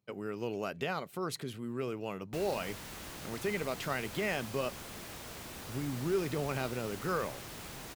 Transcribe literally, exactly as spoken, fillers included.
that we were a little let down at first because we really wanted a boy, and we're thinking about trying again, but we really don't want to have another girl.